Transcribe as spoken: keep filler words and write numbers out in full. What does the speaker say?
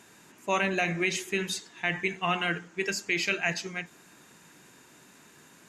Foreign language films had been honored with a special achievement.